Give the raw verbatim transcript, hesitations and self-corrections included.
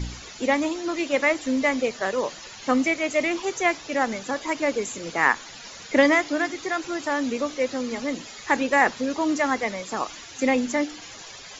이란의 핵무기 개발 중단 대가로 경제 제재를 해제하기로 하면서 타결됐습니다. 그러나 도널드 트럼프 전 미국 대통령은 합의가 불공정하다면서 지난 이천